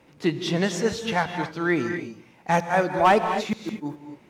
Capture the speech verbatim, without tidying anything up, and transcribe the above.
to Genesis chapter three, as I would like to